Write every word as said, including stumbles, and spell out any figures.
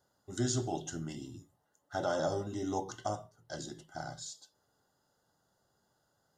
visible to me had I only looked up as it passed.